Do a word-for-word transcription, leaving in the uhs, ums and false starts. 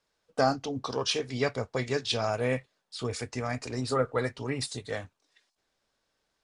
tanto un crocevia per poi viaggiare su effettivamente le isole, quelle turistiche.